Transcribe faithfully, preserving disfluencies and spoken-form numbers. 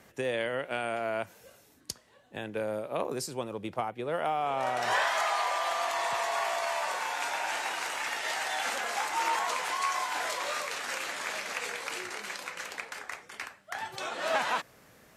there. Uh, and, uh, oh, this is one that'll be popular. Uh,